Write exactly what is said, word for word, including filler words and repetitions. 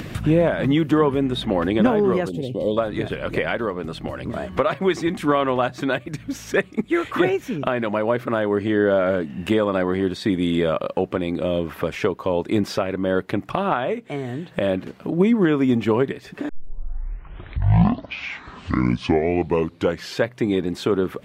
Yeah, and you drove in this morning, and no, I drove yesterday. in this morning. Yesterday. Okay, yeah. I drove in this morning. Right. But I was in Toronto last night saying... You're crazy. Yeah, I know. My wife and I were here, uh, Gail and I were here to see the uh, opening of a show called Inside American Pie. And? And we really enjoyed it. And it's all about dissecting it and sort of